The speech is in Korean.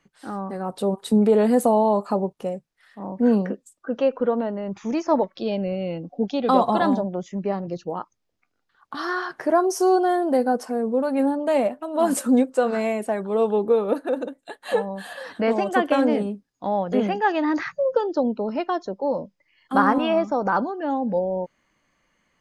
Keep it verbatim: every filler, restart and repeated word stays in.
어, 내가 좀 준비를 해서 가볼게. 어, 그, 응. 그게 그러면은 둘이서 먹기에는 고기를 어, 몇 어, 그램 어. 정도 준비하는 게 좋아? 아, 그람 수는 내가 잘 모르긴 한데, 한번 어, 정육점에 잘 물어보고, 어, 내 어, 생각에는, 적당히. 어, 내 응. 생각에는 한 한 근 정도 해가지고, 많이 아, 해서 남으면 뭐,